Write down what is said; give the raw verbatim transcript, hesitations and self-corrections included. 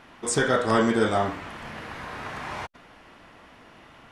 Circa drei Meter lang.